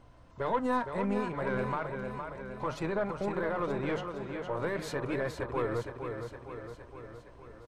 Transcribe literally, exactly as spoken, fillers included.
Begoña, Emi y María del Mar consideran un regalo de Dios poder servir a este pueblo.